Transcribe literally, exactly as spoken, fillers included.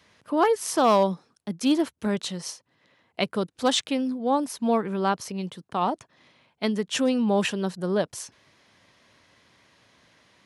Quite so. A deed of purchase, echoed Plushkin, once more relapsing into thought and the chewing motion of the lips.